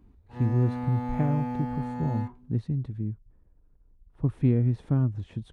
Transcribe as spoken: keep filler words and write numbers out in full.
he was compelled to perform this interview for fear his father should